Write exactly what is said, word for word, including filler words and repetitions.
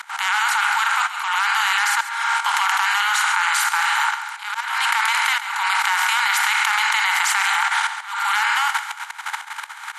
rodeados al cuerpo y colgando del asa o portándolos a la espalda. Llevar únicamente la documentación estrictamente necesaria, procurando